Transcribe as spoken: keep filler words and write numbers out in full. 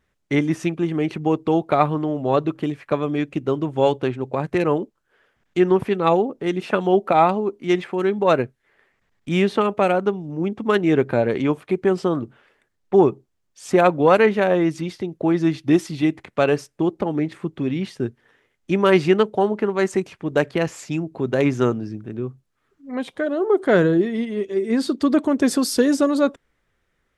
Ele simplesmente botou o carro num modo que ele ficava meio que dando voltas no quarteirão. E no final, ele chamou o carro e eles foram embora. E isso é uma parada muito maneira, cara. E eu fiquei pensando, pô, se agora já existem coisas desse jeito que parece totalmente futurista, imagina como que não vai ser, tipo, daqui a cinco, dez anos, entendeu? Mas caramba, cara, e- e- e isso tudo aconteceu seis anos atrás.